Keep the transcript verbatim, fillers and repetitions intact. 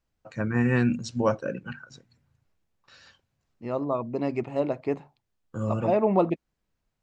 كمان اسبوع تقريبا حاجه زي كده. يلا ربنا يجيبها لك كده. يا طب رب. حلو، امال